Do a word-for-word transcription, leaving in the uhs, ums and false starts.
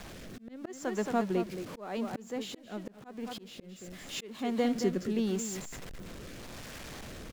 Members of the public who are in possession of the publications should hand them to the police.